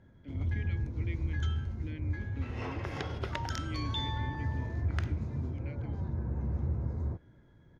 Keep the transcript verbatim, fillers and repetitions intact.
Ở phía đông của liên minh lên mức độ cũng như cải tổ lực lượng tác chiến của NATO.